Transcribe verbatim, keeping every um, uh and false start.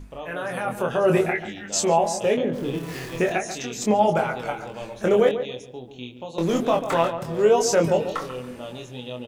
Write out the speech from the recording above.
And I have for her the extra small, staying included, the extra small backpack. And the way, a loop up front, real simple.